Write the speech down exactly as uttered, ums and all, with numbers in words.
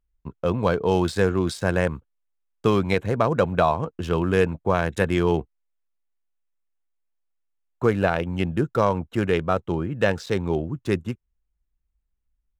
ở ngoại ô Jerusalem. Tôi nghe thấy báo động đỏ rộ lên qua radio. Quay lại nhìn đứa con chưa đầy ba tuổi đang say ngủ trên chiếc